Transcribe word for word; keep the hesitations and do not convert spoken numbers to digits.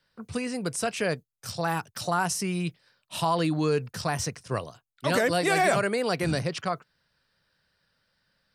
pleasing, but such a cla- classy Hollywood classic thriller. You okay, know? Like, yeah, like, yeah. You know what I mean? Like in the Hitchcock